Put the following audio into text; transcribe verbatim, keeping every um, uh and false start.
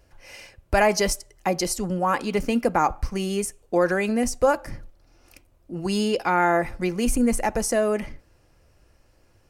But I just, I just want you to think about, please, ordering this book. We are releasing this episode